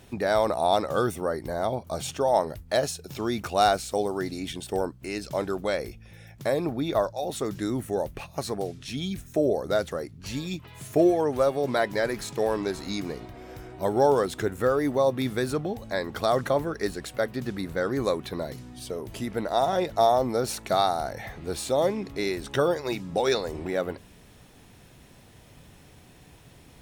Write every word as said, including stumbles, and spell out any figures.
Down on Earth right now, a strong S three class solar radiation storm is underway, and we are also due for a possible G four, that's right, G four level magnetic storm this evening. Auroras could very well be visible, and cloud cover is expected to be very low tonight, so keep an eye on the sky. The sun is currently boiling. We have an